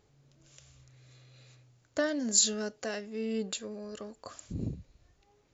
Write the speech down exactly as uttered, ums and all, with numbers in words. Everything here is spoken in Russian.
танец живота видеоурок